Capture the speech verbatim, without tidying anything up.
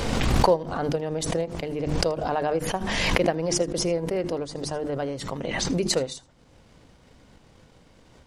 con Antonio Mestre, el director, a la cabeza, que también es el presidente de todos los empresarios del Valle de Escombreras. Dicho eso,